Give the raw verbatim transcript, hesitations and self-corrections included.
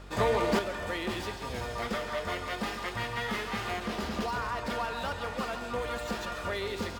Going with a crazy cat. Why do I love you when I know you're such a crazy